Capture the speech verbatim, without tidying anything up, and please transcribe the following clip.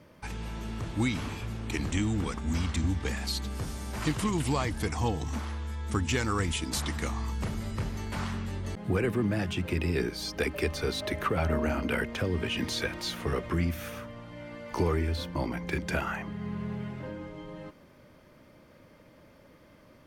We can do what we do best. Improve life at home for generations to come. Whatever magic it is that gets us to crowd around our television sets for a brief, glorious moment in time.